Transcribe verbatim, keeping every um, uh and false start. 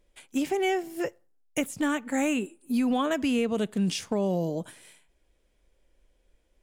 even if it's not great. You want to be able to control